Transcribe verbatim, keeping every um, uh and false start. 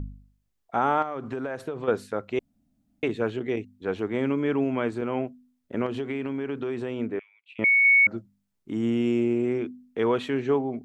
Ah, o The Last of Us, ok. Já joguei. Já joguei o número um, mas eu não, eu não joguei o número dois ainda. Eu não tinha jogado. E eu achei o jogo